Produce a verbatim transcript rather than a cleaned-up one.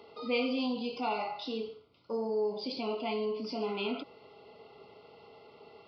Verde indica que o sistema está em funcionamento.